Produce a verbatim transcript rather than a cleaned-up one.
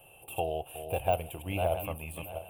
toll that having to rehab from these